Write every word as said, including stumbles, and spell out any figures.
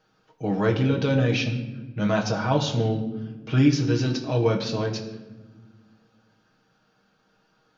or regular donation, no matter how small, please visit our website